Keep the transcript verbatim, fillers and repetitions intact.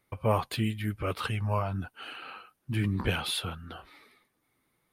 partie du patrimoine d'une personne.